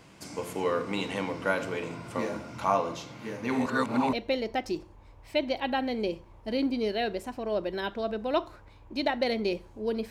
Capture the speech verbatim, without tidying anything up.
before me and him were graduating from yeah. college. Yeah, they were. E pelle tati fedde adanande rendini rewbe saforobe natobe bolok dida berende woni